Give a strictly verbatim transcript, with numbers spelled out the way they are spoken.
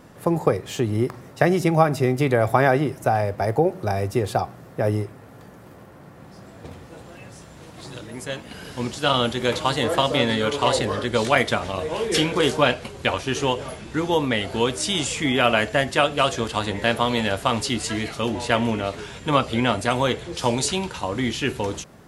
峰会事宜。详细情况，请记者黄耀义在白宫来介绍。耀义。 我们知道，这个朝鲜方面呢，有朝鲜的这个外长啊金桂冠表示说，如果美国继续要来单要要求朝鲜单方面的放弃其核武项目呢，那么平壤将会重新考虑是否。